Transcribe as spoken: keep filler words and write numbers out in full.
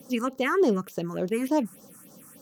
you look down, they look similar. They just have